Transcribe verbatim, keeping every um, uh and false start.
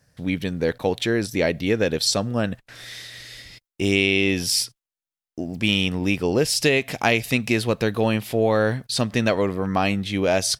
weaved in their culture is the idea that if someone is being legalistic, I think is what they're going for, something that would remind you as